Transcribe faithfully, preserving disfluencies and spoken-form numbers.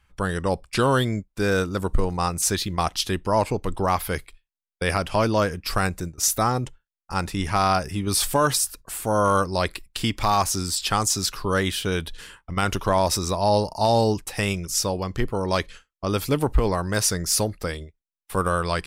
bring it up. During the Liverpool-Man City match, they brought up a graphic. They had highlighted Trent in the stand, and he had he was first for like key passes, chances created, amount of crosses, all all things. So when people were like, well, if Liverpool are missing something for their like